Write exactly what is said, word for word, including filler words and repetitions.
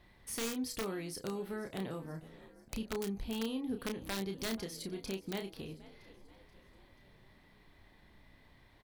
Same stories over and over. People in pain who couldn't find a dentist who would take Medicaid.